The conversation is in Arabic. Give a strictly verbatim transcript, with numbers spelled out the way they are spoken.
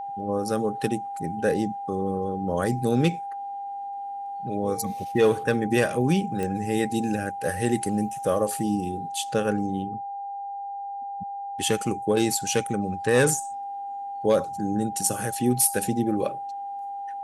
وزي ما قلت لك ابدأي بمواعيد نومك وظبطيها واهتمي بيها قوي، لأن هي دي اللي هتأهلك إن أنت تعرفي تشتغلي بشكل كويس وشكل ممتاز في وقت اللي أنت صاحية فيه، وتستفيدي بالوقت.